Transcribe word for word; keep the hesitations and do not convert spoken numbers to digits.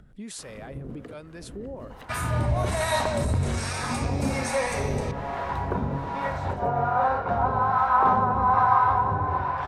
You say I have begun this war.